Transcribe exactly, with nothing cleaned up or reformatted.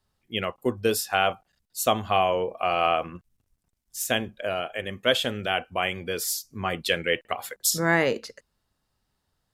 you know, could this have somehow um, sent uh, an impression that buying this might generate profits? Right.